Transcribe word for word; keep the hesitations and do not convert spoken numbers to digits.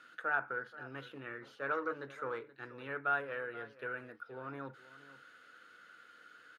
trappers, and missionaries settled in Detroit and nearby areas during the colonial